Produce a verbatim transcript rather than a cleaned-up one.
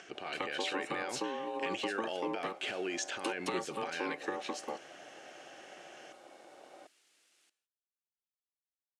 the podcast right now and hear all about Kelly's time with the Bionic Group.